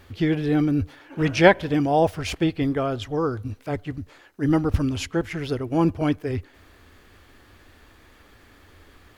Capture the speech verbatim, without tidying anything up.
persecuted him and rejected him, all for speaking God's word. In fact, you remember from the scriptures that at one point they